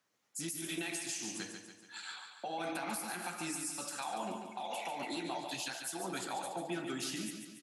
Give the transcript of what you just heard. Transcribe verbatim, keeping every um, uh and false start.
siehst du die nächste Stufe. Und da musst du einfach dieses Vertrauen aufbauen, eben auch durch Aktion, durch Ausprobieren, durch Hin.